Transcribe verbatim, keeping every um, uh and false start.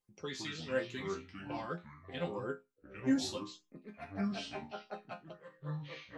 Preseason rankings are, in a word, useless.